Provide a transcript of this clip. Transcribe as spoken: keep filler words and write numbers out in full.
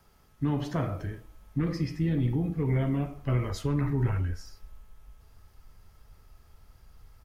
No obstante, no existía ningún programa para las zonas rurales.